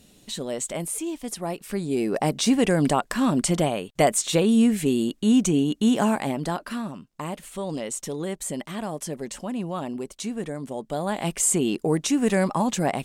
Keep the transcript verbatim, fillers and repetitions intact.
specialist and see if it's right for you at Juvederm dot com today. That's J U V E D E R M dot com. Add fullness to lips in adults over twenty-one with Juvederm Volbella X C or Juvederm Ultra X C.